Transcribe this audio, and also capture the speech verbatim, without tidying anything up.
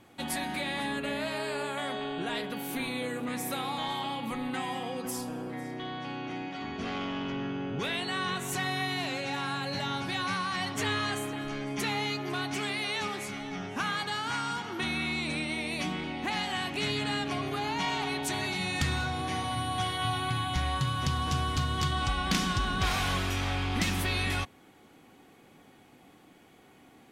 Together, like the fearless of a note. When I say I love you, I just take my dreams out of me and I give them away to you. If you